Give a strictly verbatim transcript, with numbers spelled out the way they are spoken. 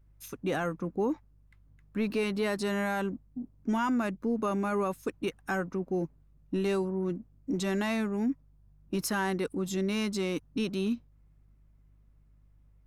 fuɗɗi ardugo. Brigadier General Muhammad Buba Marwa fuɗɗi ardugo lewru Janairu hitande ujuneje ɗiɗi